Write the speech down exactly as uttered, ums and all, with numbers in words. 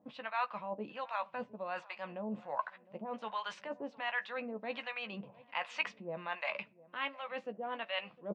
consumption of alcohol the Eelpow Festival has become known for. The council will discuss this matter during their regular meeting at six p.m. Monday. I'm Larissa Donovan.